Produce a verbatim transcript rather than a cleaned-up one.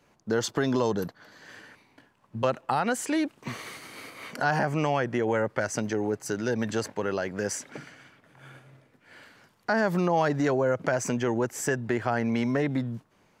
They're spring-loaded. But honestly, I have no idea where a passenger would sit. Let me just put it like this. I have no idea where a passenger would sit behind me. Maybe